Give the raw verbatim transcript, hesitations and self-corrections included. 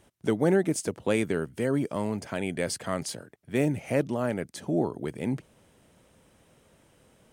The winner gets to play their very own Tiny Desk concert, then headline a tour with N P R.